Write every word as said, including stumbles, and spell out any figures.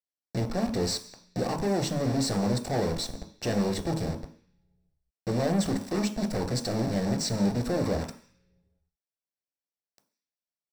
In practice, the operation would be somewhat as follows, generally speaking. The lens would first be focused on the animate scene of the photograph.